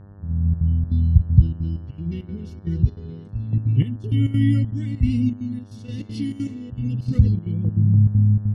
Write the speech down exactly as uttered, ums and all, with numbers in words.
Enter your brain and set you on the treadmill.